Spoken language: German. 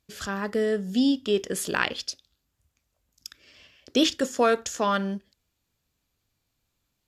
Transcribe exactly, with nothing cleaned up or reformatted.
Frage, wie geht es leicht? Dicht gefolgt von